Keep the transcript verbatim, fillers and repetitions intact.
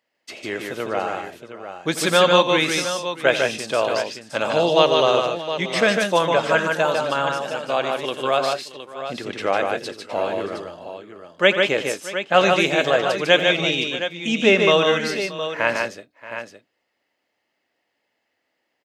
Here for the ride. With some elbow grease, fresh installs, and a whole lot of love, you transformed one hundred thousand miles of a body full of rust into a drive that's all your own. Brake kits, L E D headlights, whatever you need, eBay Motors has it.